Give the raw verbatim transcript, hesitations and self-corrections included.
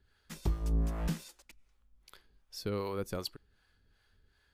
So that sounds pretty